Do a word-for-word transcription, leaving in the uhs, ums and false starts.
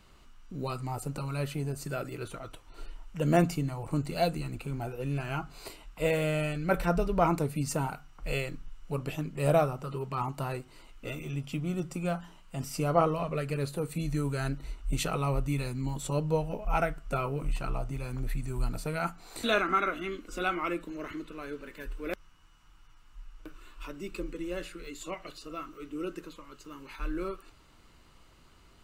waad mahadsantahay walaashayda sidaad ila socoto dhamaantiina runtii aad ayaan kaga mahadcelinayaa een marka haddaad u baahan tahay fiisaha een warbixin dheeraad haddaad uga baahan tahay eligibility-ga en siyaabaha loo apply gareysto videogan insha Allah hadii laadmo soo booqo arag daawo insha Allah hadii laadmo videogan asaga ah bismillahir rahmaanir rahiim assalaamu alaykum wa rahmatullahi wa barakaatuh hadii kambariyashu ay soo codsadaan oo dawladda ka soo codsadaan waxa loo